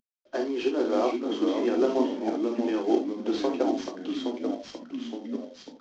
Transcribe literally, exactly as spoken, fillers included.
Annie Genevard, soutenir l'amendement numéro deux cent quarante-cinq.